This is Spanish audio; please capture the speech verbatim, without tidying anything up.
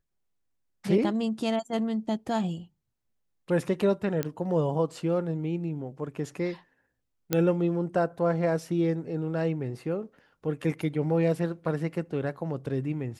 Yo ¿Sí? también quiero hacerme un tatuaje. Pues es que quiero tener como dos opciones mínimo, porque es que no es lo mismo un tatuaje así en, en una dimensión, porque el que yo me voy a hacer parece que tuviera como tres